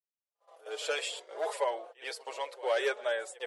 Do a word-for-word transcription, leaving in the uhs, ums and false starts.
sześć uchwał jest w porządku, a jedna jest nie